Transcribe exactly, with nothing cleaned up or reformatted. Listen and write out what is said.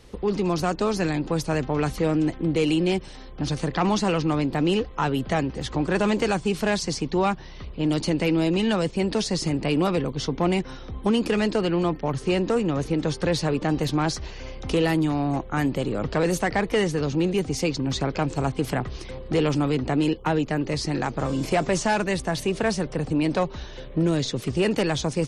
Últimos datos de la encuesta de población del I N E, nos acercamos a los noventa mil habitantes. Concretamente, la cifra se sitúa en ochenta y nueve mil novecientos sesenta y nueve, lo que supone un incremento del uno por ciento y novecientos tres habitantes más que el año anterior. Cabe destacar que desde dos mil dieciséis no se alcanza la cifra de los noventa mil habitantes en la provincia. A pesar de estas cifras, el crecimiento no es suficiente. La Asociación